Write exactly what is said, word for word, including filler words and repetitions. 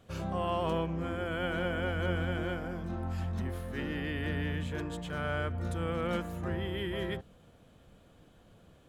Amen. Ephesians chapter three.